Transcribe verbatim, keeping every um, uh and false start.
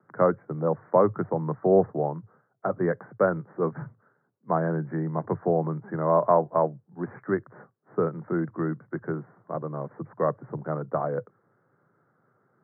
coach them. They'll focus on the fourth one at the expense of my energy, my performance. You know, I'll, I'll, I'll restrict certain food groups because, I don't know, I've subscribed to some kind of diet.